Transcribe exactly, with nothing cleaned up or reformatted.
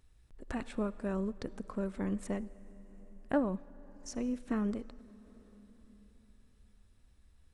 The Patchwork Girl looked at the clover and said, "Oh, so you found it."